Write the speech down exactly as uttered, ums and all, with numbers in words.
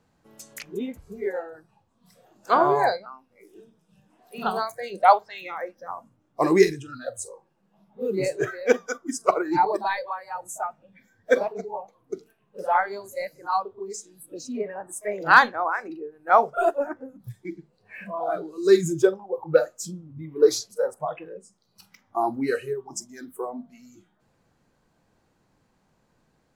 We here. Oh um, yeah, y'all eating y'all things. I was saying y'all ate y'all. Oh no, we ate it during the episode. We did. We did. We started. I would bite while y'all was talking. Because Aria was asking all the questions, but she didn't understand. I know. I needed to know. All right, well, ladies and gentlemen, welcome back to the Relationship Status Podcast. Um, we are here once again from the